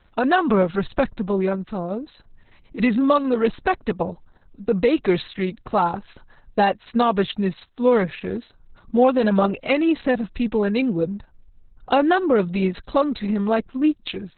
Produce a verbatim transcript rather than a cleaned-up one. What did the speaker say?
a number of respectable young fellows. It is among the respectable, the Baker Street class, that snobbishness flourishes, more than among any set of people in England. A number of these clung to him like leeches,